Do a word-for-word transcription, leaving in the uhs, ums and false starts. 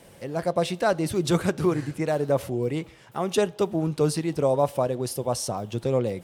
e la capacità dei suoi giocatori di tirare da fuori, a un certo punto si ritrova a fare questo passaggio, te lo leggo.